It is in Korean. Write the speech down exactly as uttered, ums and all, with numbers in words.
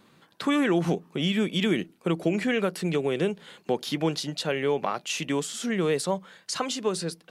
토요일 오후, 일요, 일요일 그리고 공휴일 같은 경우에는 뭐 기본 진찰료, 마취료, 수술료에서 삼십